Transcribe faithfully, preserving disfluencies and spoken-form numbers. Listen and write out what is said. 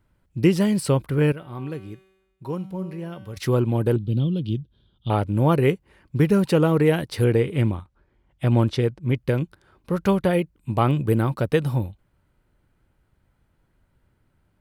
Design software ᱟᱢ ᱞᱟᱹᱜᱤᱫ ᱜᱚᱱᱯᱚᱧ ᱨᱮᱭᱟᱜ ᱵᱷᱟᱨᱪᱩᱟᱞ ᱢᱚᱰᱮᱞ ᱵᱮᱱᱟᱣ ᱞᱟᱹᱜᱤᱫ ᱟᱨ ᱱᱚᱣᱟ ᱨᱮ ᱵᱤᱰᱟᱹᱣ ᱪᱟᱞᱟᱣ ᱨᱮᱭᱟᱜ ᱪᱷᱟᱹᱲ ᱮ ᱮᱢᱟ, ᱮᱢᱚᱱᱪᱮᱫ ᱢᱤᱫᱴᱟᱝ ᱯᱨᱳᱴᱳᱴᱟᱭᱤᱯ ᱵᱟᱝ ᱵᱮᱱᱟᱣ ᱠᱟᱛᱮᱫ ᱦᱚᱸ ᱾